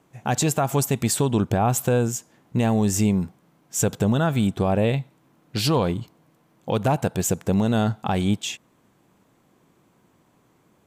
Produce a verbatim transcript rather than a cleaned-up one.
Acesta a fost episodul pe astăzi. Ne auzim săptămâna viitoare, joi, o dată pe săptămână aici,